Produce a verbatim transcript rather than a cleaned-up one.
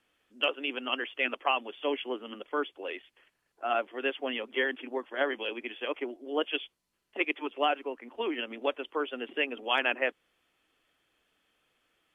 doesn't even understand the problem with socialism in the first place. Uh, for this one, you know, guaranteed work for everybody, we could just say, okay, well, let's just take it to its logical conclusion. I mean, what this person is saying is why not have